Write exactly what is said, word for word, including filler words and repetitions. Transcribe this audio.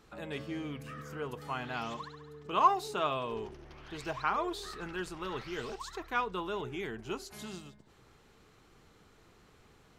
and a huge thrill to find out. But also, there's the house and there's a little here. Let's check out the little here. Just to...